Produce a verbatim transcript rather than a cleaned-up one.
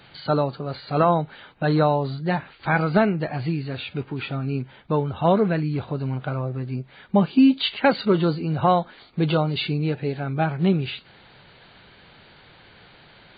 صلات و سلام و یازده فرزند عزیزش بپوشانیم و اونها رو ولی خودمون قرار بدیم. ما هیچ کس رو جز اینها به جانشینی پیغمبر نمیشناسیم.